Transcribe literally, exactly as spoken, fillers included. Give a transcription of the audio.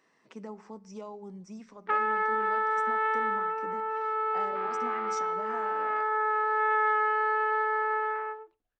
كده وفاضية ونضيفة دايمًا طول الوقت، باحس إنها بتلمع كده، آآ وأسمع إن شعبها